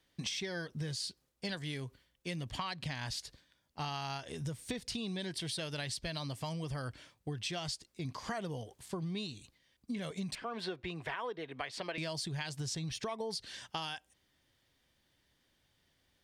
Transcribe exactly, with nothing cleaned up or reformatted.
share this interview in the podcast. Uh, the fifteen minutes or so that I spent on the phone with her were just incredible for me, you know, in terms of being validated by somebody else who has the same struggles. Uh,